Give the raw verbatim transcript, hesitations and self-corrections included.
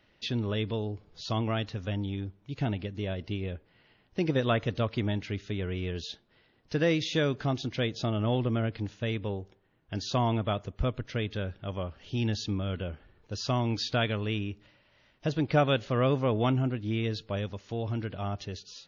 label, songwriter, venue, you kind of get the idea. Think of it like a documentary for your ears. Today's show concentrates on an old American fable and song about the perpetrator of a heinous murder. The song Stagger Lee has been covered for over one hundred years by over four hundred artists.